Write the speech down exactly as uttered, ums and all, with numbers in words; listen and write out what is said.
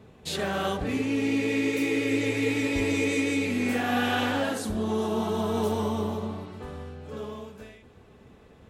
Shall be as one.